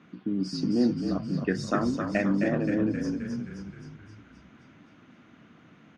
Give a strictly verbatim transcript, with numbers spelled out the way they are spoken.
O conhecimento da aplicação é meramente